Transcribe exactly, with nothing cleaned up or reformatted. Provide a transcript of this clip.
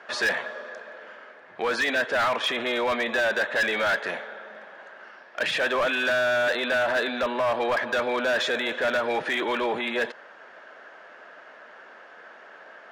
نفسه وزنة عرشه ومداد كلماته. أشهد أن لا إله إلا الله وحده لا شريك له في ألوهيته